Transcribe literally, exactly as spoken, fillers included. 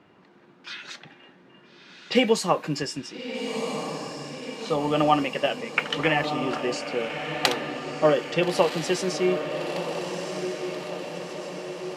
table salt consistency. So we're going to want to make it that big. We're going to actually use this to... Alright, table salt consistency.